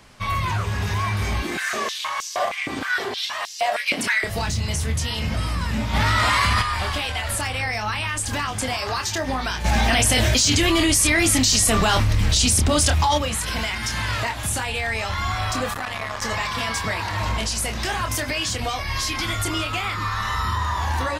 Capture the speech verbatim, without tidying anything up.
Ever get tired of watching this routine? Okay, that side aerial. I asked Val today, I watched her warm up, and I said, is she doing a new series? And she said, well, she's supposed to always connect that side aerial to the front aerial to the back handspring. And she said, good observation. Well, she did it to me again. Throw